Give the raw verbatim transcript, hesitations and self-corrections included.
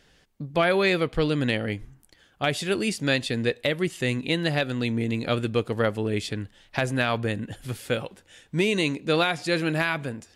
By way of a preliminary, I should at least mention that everything in the heavenly meaning of the book of Revelation has now been fulfilled, meaning the last judgment happened.